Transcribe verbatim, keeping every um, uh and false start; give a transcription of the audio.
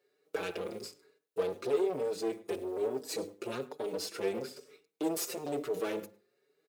Patterns. When playing music, the notes you pluck on the strings instantly provide